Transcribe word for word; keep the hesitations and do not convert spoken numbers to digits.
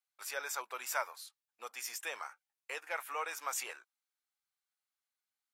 Comerciales autorizados. Notisistema. Edgar Flores Maciel.